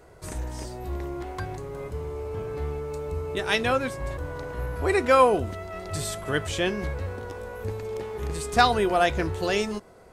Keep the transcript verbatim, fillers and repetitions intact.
Yeah, I know there's... Way to go, description. Just tell me what I can plainly...